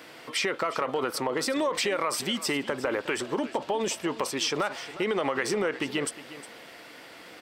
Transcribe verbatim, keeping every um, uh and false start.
Вообще, как работать с магазином, ну, вообще развитие и так далее. То есть группа полностью посвящена именно магазину Epic Games.